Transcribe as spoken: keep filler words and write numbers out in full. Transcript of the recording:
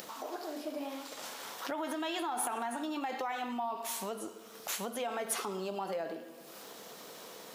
我怎么晓得？二回子买衣裳，上半身给你买短一码，裤子裤子要买长一码才要得。